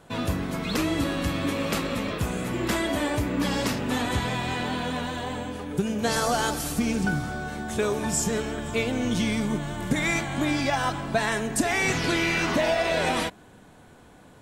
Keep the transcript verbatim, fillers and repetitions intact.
But now I feel you closing in you. Pick me up and take me there.